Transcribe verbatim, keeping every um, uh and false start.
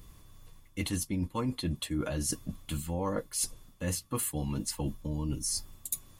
It has been pointed to as Dvorak's best performance for Warners.